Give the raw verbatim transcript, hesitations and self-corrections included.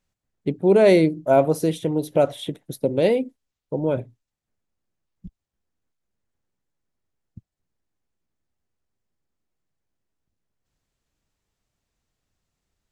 E por aí, ah, vocês têm muitos pratos típicos também? Como é?